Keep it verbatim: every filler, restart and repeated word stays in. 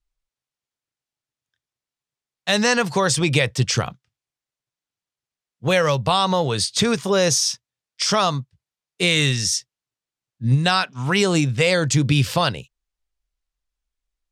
And then, of course, we get to Trump, where Obama was toothless. Trump is not really there to be funny.